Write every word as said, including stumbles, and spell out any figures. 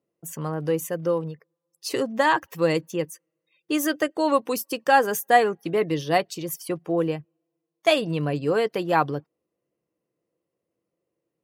молодой садовник. «Чудак твой отец! Из-за такого пустяка заставил тебя бежать через все поле. Да и не мое это яблоко.